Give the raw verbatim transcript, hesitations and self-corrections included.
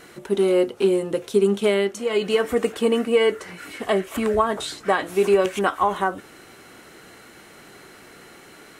Put it in the kitting kit. The idea for the kitting kit, if you watch that video, if not, I'll have